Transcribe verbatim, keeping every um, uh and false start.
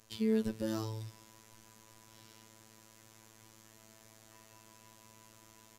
Hear the bell.